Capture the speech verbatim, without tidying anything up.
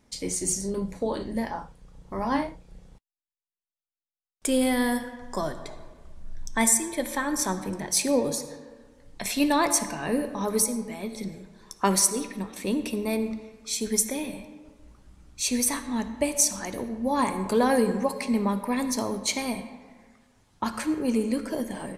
This, this is an important letter, alright? Dear God, I seem to have found something that's yours. A few nights ago, I was in bed and I was sleeping, I think, and then she was there. She was at my bedside, all white and glowing, rocking in my grand's old chair. I couldn't really look at her though.